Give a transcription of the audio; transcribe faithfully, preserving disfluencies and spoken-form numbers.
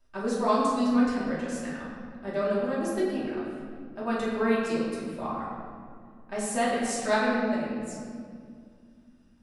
I was wrong to lose my temper just now. I don't know what I was thinking of. I went a great deal too far. I said extravagant things.